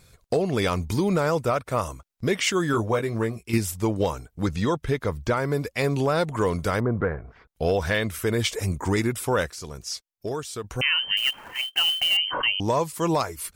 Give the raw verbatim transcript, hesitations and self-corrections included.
Only on Blue Nile dot com. Make sure your wedding ring is the one with your pick of diamond and lab-grown diamond bands. All hand-finished and graded for excellence. Or surprise. Love for life